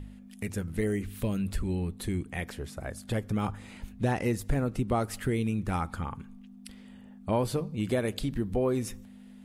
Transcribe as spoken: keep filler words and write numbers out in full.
It's a very fun tool to exercise. Check them out. That is penalty box training dot com. Also, you got to keep your boys